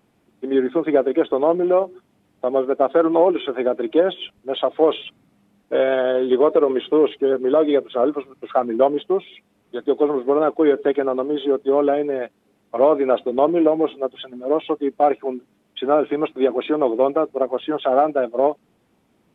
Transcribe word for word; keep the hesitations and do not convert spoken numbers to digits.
δημιουργηθούν θυγατρικές στον Όμιλο, θα μας μεταφέρουν όλους σε θυγατρικές, με σαφώς ε, λιγότερο μισθούς, και μιλάω και για τους αλήφους, τους χαμηλόμισθους, γιατί ο κόσμος μπορεί να ακούει ΕΤΕ και να νομίζει ότι όλα είναι ρόδινα στον Όμιλο, όμως να τους ενημερώσω ότι υπάρχουν συνάδελφοί μας του διακόσια ογδόντα, τριακόσια σαράντα ευρώ